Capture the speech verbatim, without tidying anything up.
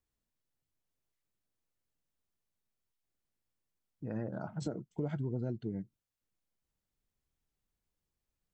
يعني حسب كل واحد وغزلته يعني.